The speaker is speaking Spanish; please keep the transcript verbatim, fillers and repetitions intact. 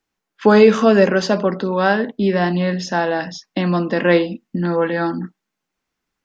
Fue hijo de Rosa Portugal y Daniel Salas, en Monterrey, Nuevo León.